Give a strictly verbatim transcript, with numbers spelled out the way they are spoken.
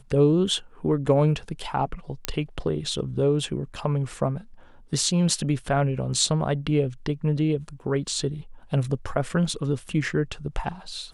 those who are going to the capital take place of those who are coming from it. This seems to be founded on some idea of dignity of the great city, and of the preference of the future to the past.